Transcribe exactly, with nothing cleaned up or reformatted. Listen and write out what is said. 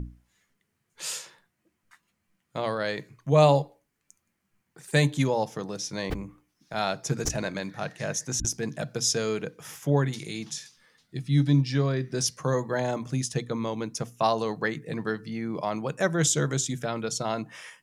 All right. Well, thank you all for listening uh, to the Tenet Men podcast. This has been episode forty-eight. If you've enjoyed this program, please take a moment to follow, rate, and review on whatever service you found us on.